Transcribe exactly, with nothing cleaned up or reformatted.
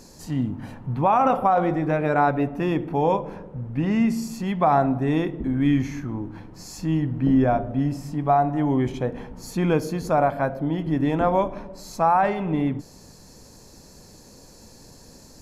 سی دواړه خواوې دې دغې رابطې په بي سي باندې ویشو سی بي یا بي سي باندې وویشئ سی له سی سره ختمیږي دې نه به ساین